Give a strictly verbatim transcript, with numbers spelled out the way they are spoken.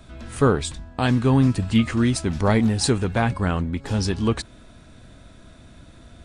First, I'm going to decrease the brightness of the background because it looks